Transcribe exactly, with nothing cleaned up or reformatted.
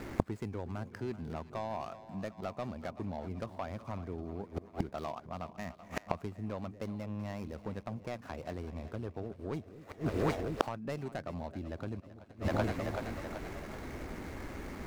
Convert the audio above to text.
ออฟฟิศซินโดรมมากขึ้นแล้วก็แล้วก็เหมือนกับคุณหมอวินก็คอยให้ความรู้อยู่ตลอดว่าแบบออฟฟิศซินโดรมมันเป็นยังไงหรือควรจะต้องแก้ไขอะไรยังไงก็เลยพบว่าโอ้ยโอ้ยพอได้รู้จักกับหมอวินแล้วก็เลยแล้วก็